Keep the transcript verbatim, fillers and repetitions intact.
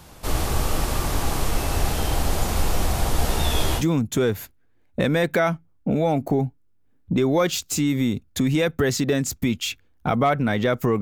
June twelfth. Emeka Nwonko dey watch T V to hear president speech about Naija program.